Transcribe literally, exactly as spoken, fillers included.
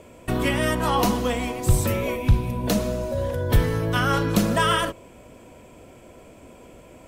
Can always see I'm not